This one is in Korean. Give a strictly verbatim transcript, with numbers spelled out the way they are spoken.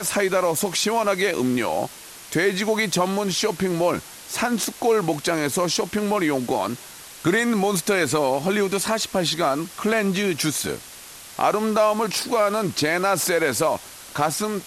사이다로 속 시원하게 음료, 돼지고기 전문 쇼핑몰 산수골 목장에서 쇼핑몰 이용권, 그린 몬스터에서 헐리우드 사십팔 시간 클렌즈 주스, 아름다움을 추구하는 제나셀에서 가슴